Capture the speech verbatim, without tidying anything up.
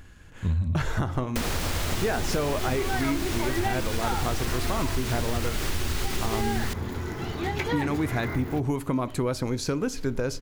Mm-hmm. um, yeah, so I we, we've had a lot of positive response. We've had a lot of, um, you know, we've had people who have come up to us and we've solicited this.